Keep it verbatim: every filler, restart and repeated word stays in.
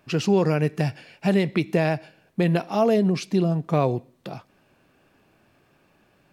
se suoraan, että hänen pitää mennä alennustilan kautta.